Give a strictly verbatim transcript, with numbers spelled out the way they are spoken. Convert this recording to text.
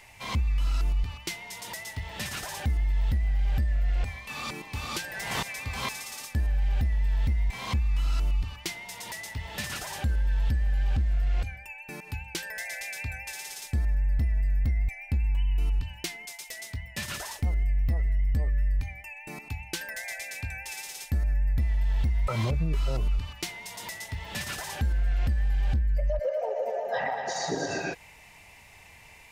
Another oath.